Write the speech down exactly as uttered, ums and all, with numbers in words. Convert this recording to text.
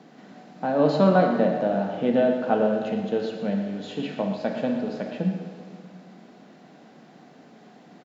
I also like that the header color changes when you switch from section to section.